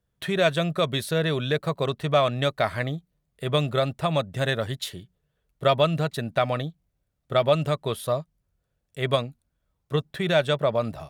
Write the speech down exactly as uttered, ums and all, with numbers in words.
ପୃଥ୍ୱୀରାଜଙ୍କ ବିଷୟରେ ଉଲ୍ଲେଖ କରୁଥିବା ଅନ୍ୟ କାହାଣୀ ଏବଂ ଗ୍ରନ୍ଥ ମଧ୍ୟରେ ରହିଛି ପ୍ରବନ୍ଧ ଚିନ୍ତାମଣି, ପ୍ରବନ୍ଧ କୋଷ ଏବଂ ପୃଥ୍ୱୀରାଜ ପ୍ରବନ୍ଧ ।